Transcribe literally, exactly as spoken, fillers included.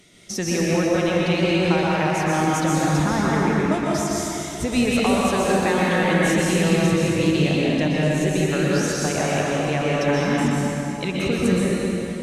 So the award-winning daily podcast Milestone of Time to read books. Zibby is also the founder and C E O of Zibby Media, dubbed Zibbyverse by L A Times. It includes